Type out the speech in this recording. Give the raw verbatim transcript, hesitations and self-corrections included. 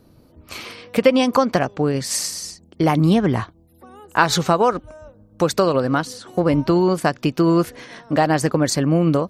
¿Qué tenía en contra? Pues la niebla. A su favor, pues todo lo demás. Juventud, actitud, ganas de comerse el mundo.